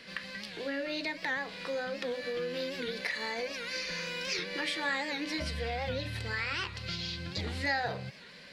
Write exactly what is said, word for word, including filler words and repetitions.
Worried about global warming because Marshall Islands is very flat. The